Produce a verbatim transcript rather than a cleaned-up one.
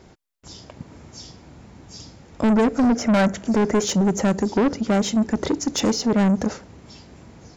егэ по математике две тысячи двадцатый год ященко тридцать шесть вариантов